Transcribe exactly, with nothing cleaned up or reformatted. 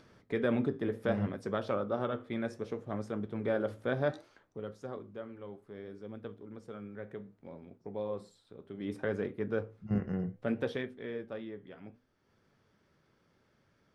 كده ممكن تلفها، ما امم. تسيبهاش على ظهرك. في ناس بشوفها مثلا بتقوم جايه لفاها ولابسها قدام، لو في زي ما انت بتقول مثلا راكب ميكروباص اتوبيس حاجه زي كده. امم. فانت شايف ايه طيب يعني؟